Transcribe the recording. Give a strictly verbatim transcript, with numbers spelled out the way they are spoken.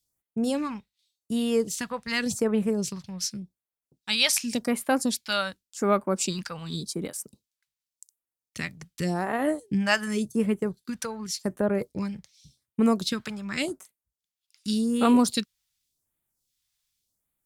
мемом, и с такой популярностью я бы не хотела столкнуться. А если такая ситуация, что чувак вообще никому не интересный? Тогда надо найти хотя бы какую-то область, в которой он много чего понимает. И... А может, это